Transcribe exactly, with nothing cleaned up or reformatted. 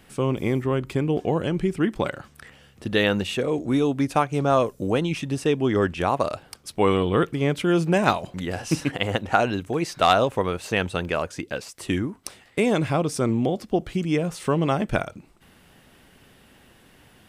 Phone, Android, Kindle, or M P three player. Today on the show, we'll be talking about when you should disable your Java. Spoiler alert, the answer is now. Yes, and how to voice dial from a Samsung Galaxy S two. And how to send multiple P D Fs from an iPad.